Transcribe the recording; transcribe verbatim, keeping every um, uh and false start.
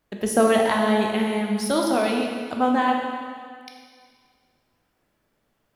episode. I am so sorry about that.